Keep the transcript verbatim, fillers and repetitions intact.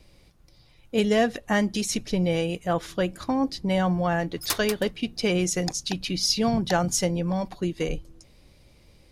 Élève indiscipliné, elle fréquente néanmoins de très réputées institutions d'enseignement privé.